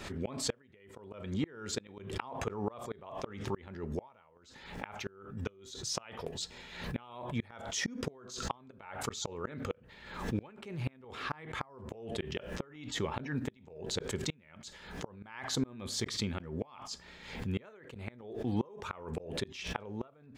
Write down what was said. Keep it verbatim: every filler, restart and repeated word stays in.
once every day for eleven years, and it would output roughly about thirty-three hundred watt hours after those cycles. Now, you have two ports on the back for solar input. One can handle high power voltage at thirty to one hundred fifty volts at fifteen amps for a maximum of sixteen hundred watts, and the other can handle low power voltage at eleven